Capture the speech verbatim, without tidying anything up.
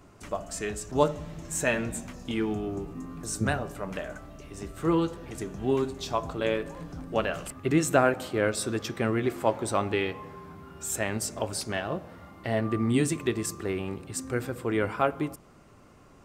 boxes. What scent you smell from there? Is it fruit? Is it wood? Chocolate? What else? It is dark here so that you can really focus on the sense of smell, and the music that is playing is perfect for your heartbeat.